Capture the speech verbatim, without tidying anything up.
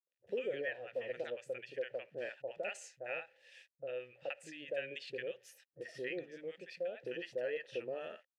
Prügel wäre einfach etwas, was dann nicht wiederkommt. Ja. Auch das ja, ähm, hat sie dann nicht genutzt. Deswegen diese Möglichkeit würde ich da jetzt schon mal